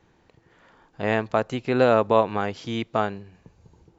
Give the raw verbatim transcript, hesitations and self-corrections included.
I am particular about my Hee Pan